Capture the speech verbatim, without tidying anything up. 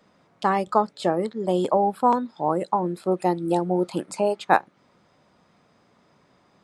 大角咀利奧坊海岸附近有無停車場？